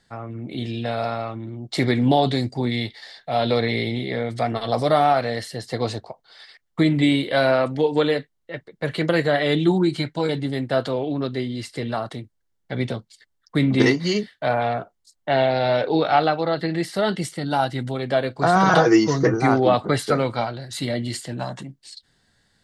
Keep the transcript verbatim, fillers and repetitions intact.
um, il, um, tipo il modo in cui uh, loro eh, vanno a lavorare, queste cose qua. Quindi eh, vu- vuole, eh, perché in pratica è lui che poi è diventato uno degli stellati, capito? Quindi Degli? eh, eh, u- ha lavorato in ristoranti stellati e vuole dare questo Ah, degli tocco in più stellati, a questo perfetto. locale, sì, agli stellati.